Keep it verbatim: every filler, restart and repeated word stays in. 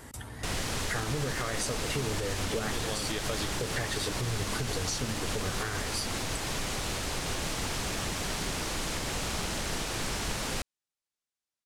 Try remember how I saw the table there in blackness, with patches of green and crimson swimming before my eyes.